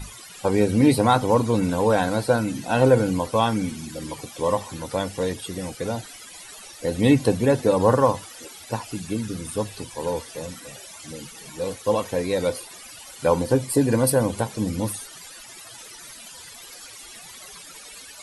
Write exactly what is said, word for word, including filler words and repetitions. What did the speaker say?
طب يا زميلي، سمعت برضو ان هو يعني مثلا اغلب المطاعم، لما كنت بروح المطاعم فرايد تشيكن وكده، يا زميلي التتبيله بتبقى بره تحت الجلد بالظبط وخلاص، فاهم يعني؟ لو الطبقه الخارجيه بس، لو مسكت صدر مثلا وفتحته من النص.